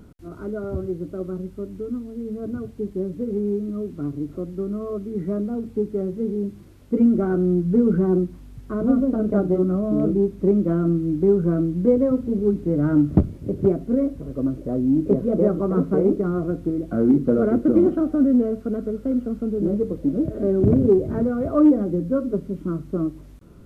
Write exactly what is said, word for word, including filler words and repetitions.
Allora li stava ricordando di nautica seguin, o va ricordando di nautica seguin, stringam, beujam, avançant di stringam, beujam, beleu que volteram. Et puis après, ça a commencé à huit. Et puis après, on commence à huit en recul. À huit, alors. Voilà, c'est une chanson de neuf. On appelle ça une chanson de neuf. Euh, oui, alors, oh, il y en a d'autres de ces chansons.